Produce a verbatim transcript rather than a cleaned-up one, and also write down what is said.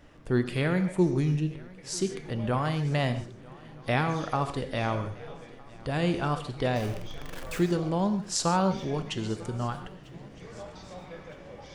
through caring for wounded, sick and dying men, hour after hour, day after day, through the long silent watches of the night.